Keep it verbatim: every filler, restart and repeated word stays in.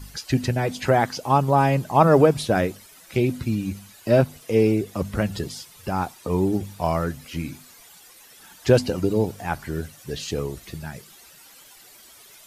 to tonight's tracks online on our website, k p f a apprentice dot org. Just a little after the show tonight.